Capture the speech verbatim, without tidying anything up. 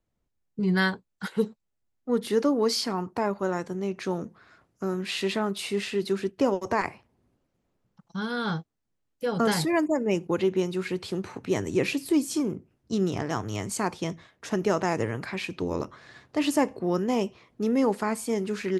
你呢？我觉得我想带回来的那种，嗯，时尚趋势就是吊带。啊，吊呃，带。虽然在美国这边就是挺普遍的，也是最近一年两年夏天穿吊带的人开始多了，但是在国内，你没有发现就是